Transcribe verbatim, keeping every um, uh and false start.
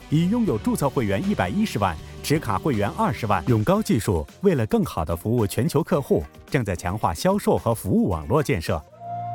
已拥有注册会员一百一十万，持卡会员二十万。永高技术为了更好地服务全球客户，正在强化销售和服务网络建设。